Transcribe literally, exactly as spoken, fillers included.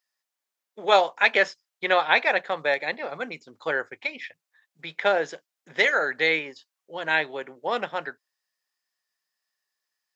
Well, I guess, you know, I gotta come back. I knew I'm gonna need some clarification because there are days when I would one hundred